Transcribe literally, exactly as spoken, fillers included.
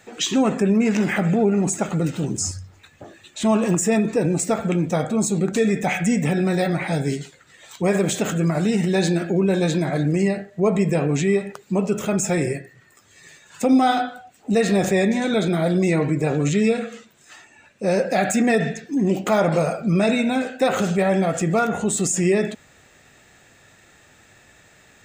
شنو التلميذ اللي نحبوه لمستقبل تونس؟ شنو الانسان المستقبل نتاع تونس؟ وبالتالي تحديد هالملامح هذه، وهذا باش تخدم عليه لجنه اولى، لجنه علميه وبيداغوجيه مده خمس ايام. ثم لجنه ثانيه، لجنه علميه وبيداغوجيه، اعتماد مقاربه مرنه تاخذ بعين الاعتبار الخصوصيات